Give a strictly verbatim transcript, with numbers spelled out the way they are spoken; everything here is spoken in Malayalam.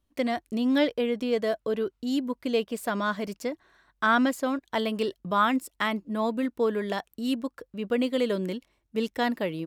ത്തിന് നിങ്ങൾ എഴുതിയത് ഒരു ഇ ബുക്കിലേക്ക് സമാഹരിച്ച് ആമസോൺ അല്ലെങ്കിൽ ബാൺസ് ആൻഡ് നോബിൾ പോലുള്ള ഇ ബുക്ക് വിപണികളിലൊന്നിൽ വിൽക്കാൻ കഴിയും.